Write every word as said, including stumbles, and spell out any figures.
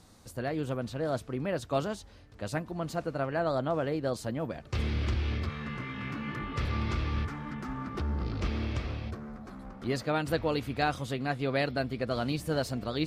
estarà i us avançaré les primeres coses que s'han començat a treballar de la nova llei del senyor Wert. I és que abans de qualificar José Ignacio Wert d'anticatalanista, de centralista,